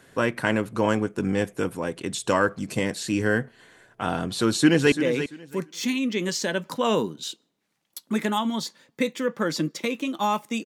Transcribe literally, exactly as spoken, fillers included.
like kind of going with the myth of like it's dark, you can't see her. Um, so as soon as they, soon as they, soon as they for changing a set of clothes, we can almost picture a person taking off the